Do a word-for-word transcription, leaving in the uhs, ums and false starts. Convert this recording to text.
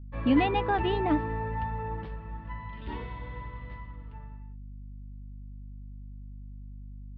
夢猫ヴィーナス。